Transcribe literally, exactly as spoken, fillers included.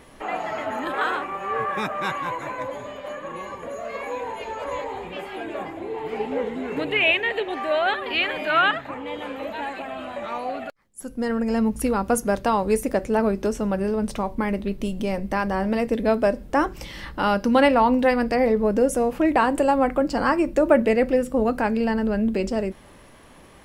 ಮುದ್ದು ಏನದು ಮುದ್ದು ಏನದು ಹೌದು. ಸುತ್ತ ಮೆರವಣಿಗೆಲ್ಲ ಮುಗಿಸಿ ವಾಪಸ್ ಬರ್ತಾ ಆಬ್ವಿಯಸ್ಲಿ ಕತ್ಲಾಗೋಯ್ತು. ಸೊ ಮೊದಲು ಒಂದು ಸ್ಟಾಪ್ ಮಾಡಿದ್ವಿ ಟೀಗೆ ಅಂತ. ಅದಾದಮೇಲೆ ತಿರ್ಗಾ ಬರ್ತಾ ತುಂಬಾ ಲಾಂಗ್ ಡ್ರೈವ್ ಅಂತ ಹೇಳ್ಬೋದು. ಸೊ ಫುಲ್ ಡಾನ್ಸ್ ಎಲ್ಲ ಮಾಡ್ಕೊಂಡು ಚೆನ್ನಾಗಿತ್ತು. ಬಟ್ ಬೇರೆ ಪ್ಲೇಸ್ಗೆ ಹೋಗೋಕ್ಕಾಗಲಿಲ್ಲ ಅನ್ನೋದು ಒಂದು ಬೇಜಾರಿತ್ತು.